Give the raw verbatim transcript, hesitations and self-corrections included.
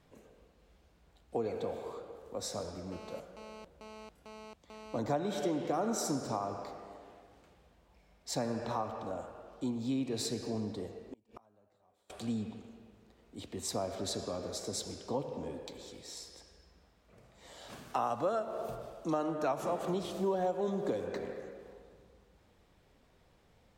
Oder doch, was sagen die Mütter? Man kann nicht den ganzen Tag seinen Partner in jeder Sekunde mit aller Kraft lieben. Ich bezweifle sogar, dass das mit Gott möglich ist. Aber man darf auch nicht nur herumgönkeln.